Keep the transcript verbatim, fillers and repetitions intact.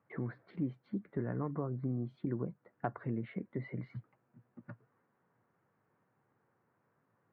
direction stylistique de la Lamborghini Silhouette après l'échec de celle-ci.